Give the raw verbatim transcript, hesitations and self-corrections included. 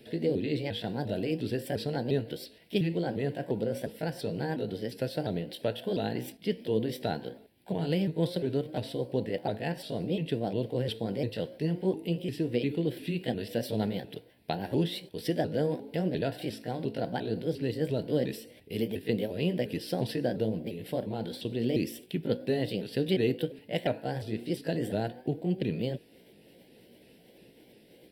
que deu origem à chamada Lei dos Estacionamentos, que regulamenta a cobrança fracionada dos estacionamentos particulares de todo o Estado. Com a lei, o consumidor passou a poder pagar somente o valor correspondente ao tempo em que seu veículo fica no estacionamento. Para Rush, o cidadão é o melhor fiscal do trabalho dos legisladores. Ele defendeu ainda que só um cidadão bem informado sobre leis que protegem o seu direito é capaz de fiscalizar o cumprimento